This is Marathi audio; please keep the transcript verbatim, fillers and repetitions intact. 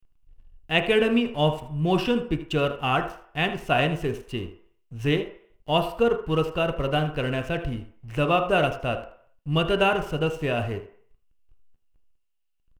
Academy of motion picture arts and सायन्सेसचे, जे ऑस्कर पुरस्कार प्रदान करण्यासाठी जबाबदार असतात, मतदार सदस्य आहेत.